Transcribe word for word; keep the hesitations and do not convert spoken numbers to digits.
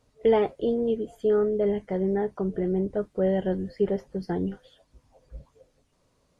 La inhibición de la cadena complemento puede reducir estos daños.